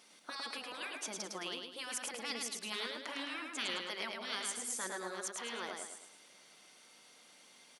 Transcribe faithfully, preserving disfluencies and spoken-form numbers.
Looking more attentively, he was convinced beyond the power of doubt that it was his son-in-law's palace.